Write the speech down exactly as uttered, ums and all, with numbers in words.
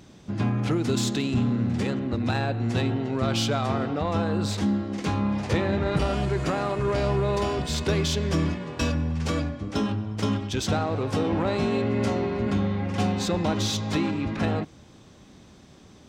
Through the steam in the maddening rush hour noise, in an underground railroad station, just out of the rain, so much steep and